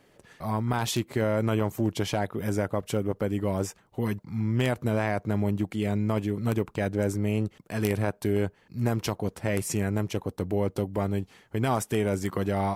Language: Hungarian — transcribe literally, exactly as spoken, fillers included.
A másik nagyon furcsaság ezzel kapcsolatban pedig az, hogy miért ne lehetne mondjuk ilyen nagy, nagyobb kedvezmény elérhető nem csak ott helyszínen, nem csak ott a boltokban, hogy, hogy ne azt érezzük, hogy a,